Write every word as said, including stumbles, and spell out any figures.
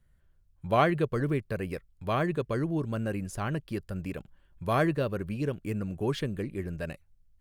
வாழ்க பழுவேட்டரையர் வாழ்க பழுவூர் மன்னரின் சாணக்ய தந்திரம் வாழ்க அவர் வீரம் என்னும் கோஷங்கள் எழுந்தன.